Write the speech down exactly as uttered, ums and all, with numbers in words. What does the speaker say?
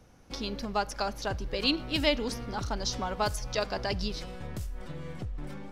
Ընդունված կարծրատիպերին ի վերուստ նախանշմարված ճակատագիր։